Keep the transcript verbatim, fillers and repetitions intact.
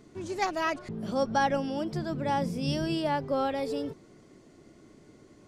De verdade. Roubaram muito do Brasil e agora a gente